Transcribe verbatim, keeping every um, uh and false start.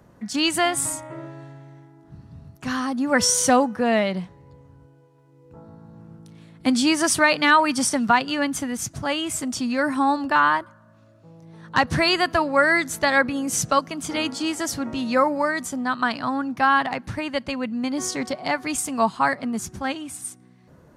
Jesus, God, you are so good. And Jesus, right now, we just invite you into this place, into your home, God. I pray that the words that are being spoken today, Jesus, would be your words and not my own, God. I pray that they would minister to every single heart in this place.